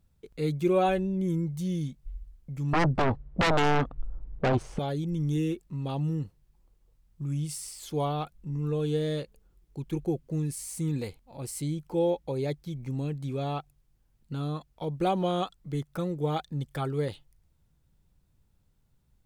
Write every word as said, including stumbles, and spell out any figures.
Ejroanindi jumado kpama waisayininge mamu luisua nuloye kuturukokunsinlɛ ɔsiyikɔ ɔyaki djumadiwa na ɔblama bekagwa nikalʋɛ.